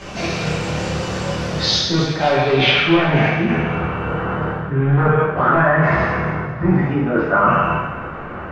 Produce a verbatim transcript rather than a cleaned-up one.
Ce qu'avait choisi le prince du Vinodin